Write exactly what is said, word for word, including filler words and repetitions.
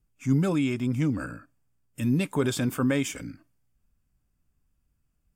humiliating humor, iniquitous information.